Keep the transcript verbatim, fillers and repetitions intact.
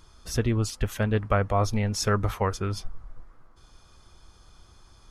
The city was defended by Bosnian Serb forces.